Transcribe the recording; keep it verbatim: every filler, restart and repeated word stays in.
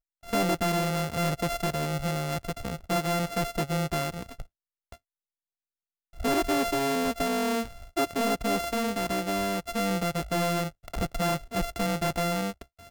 حالا برای من ارزش داره این حمایتتون. واقعا خستگیم دارید. برای توضیح نظر یک مدیتیشن برای چند دقیقه کوتاه اسم بدن